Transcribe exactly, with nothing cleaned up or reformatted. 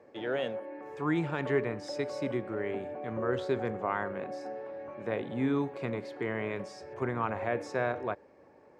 You're in three hundred sixty degree immersive environments that you can experience putting on a headset like